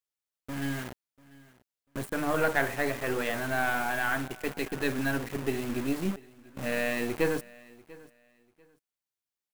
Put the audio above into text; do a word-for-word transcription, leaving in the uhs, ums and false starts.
مم. بس انا هقول لك على حاجه حلوه، يعني انا انا عندي حته كده، بان انا بحب الانجليزي آه لكذا